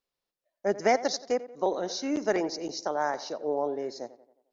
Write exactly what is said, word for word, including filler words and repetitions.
It wetterskip wol in suveringsinstallaasje oanlizze.